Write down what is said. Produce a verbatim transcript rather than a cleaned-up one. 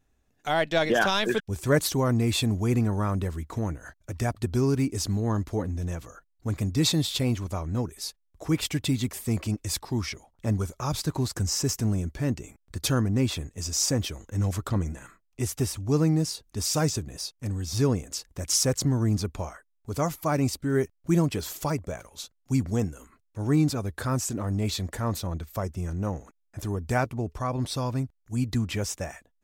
All right, Doug, it's yeah, time for... With threats to our nation waiting around every corner, adaptability is more important than ever. When conditions change without notice, quick strategic thinking is crucial. And with obstacles consistently impending, determination is essential in overcoming them. It's this willingness, decisiveness, and resilience that sets Marines apart. With our fighting spirit, we don't just fight battles, we win them. Marines are the constant our nation counts on to fight the unknown. And through adaptable problem solving, we do just that.